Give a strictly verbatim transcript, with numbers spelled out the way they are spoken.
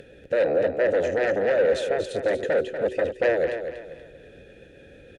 Then their brothers ran away as fast as they could with his bride.